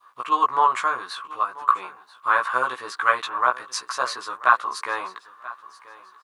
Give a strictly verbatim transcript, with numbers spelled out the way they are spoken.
"But Lord Montrose," replied the Queen, "I have heard of his great and rapid successes of battles gained."